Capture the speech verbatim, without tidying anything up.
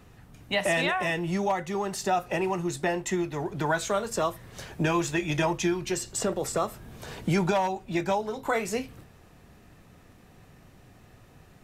Yes, and, we are. And you are doing stuff. Anyone who's been to the, the restaurant itself knows that you don't do just simple stuff. You go, you go a little crazy.